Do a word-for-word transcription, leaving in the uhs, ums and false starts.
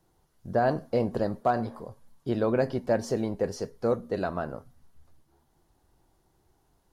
Dan entra en pánico y logra quitarse el interceptor de la mano.